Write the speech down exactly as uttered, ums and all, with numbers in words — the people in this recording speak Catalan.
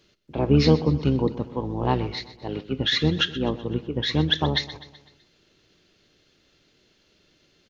Revisa el contingut de formularis de liquidacions i autoliquidacions de l'Estat.